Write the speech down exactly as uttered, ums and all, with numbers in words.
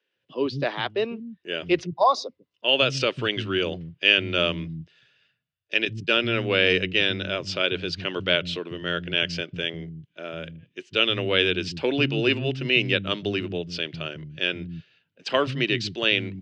supposed to happen. Yeah. It's awesome. All that stuff rings real. And, um, and it's done in a way, again, outside of his Cumberbatch sort of American accent thing. Uh, it's done in a way that is totally believable to me and yet unbelievable at the same time. And it's hard for me to explain